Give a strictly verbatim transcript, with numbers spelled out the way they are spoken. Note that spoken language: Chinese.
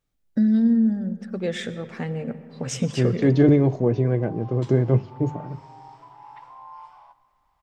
嗯，特别适合拍那个火星救对，就援。就那个火星的感觉，都对，都挺烦的。